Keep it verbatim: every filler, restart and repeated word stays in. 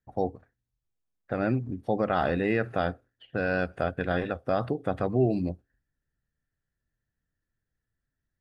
مخابر. تمام، مخابر عائلية بتاعت آه، بتاعت العيلة بتاعته، بتاعت أبوه وأمه.